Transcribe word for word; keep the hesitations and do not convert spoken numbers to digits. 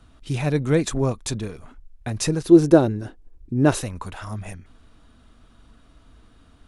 He had a great work to do. Until it was done, nothing could harm him.